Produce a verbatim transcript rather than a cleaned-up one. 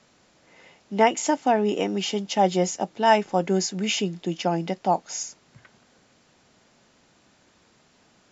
Night Safari admission charges apply for those wishing to join the talks